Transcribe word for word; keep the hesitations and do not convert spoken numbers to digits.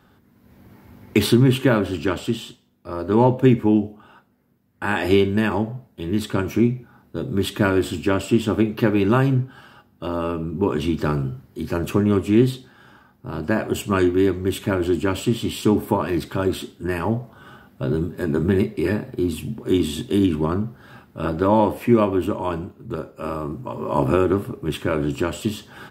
It's a miscarriage of justice. Uh, there are people out here now in this country that miscarries of justice. I think Kevin Lane, um, what has he done? He's done twenty odd years. Uh, that was maybe a miscarriage of justice. He's still fighting his case now. At the, at the minute, yeah, he's he's he's won. Uh, there are a few others that I that um, I've heard of miscarriage of justice.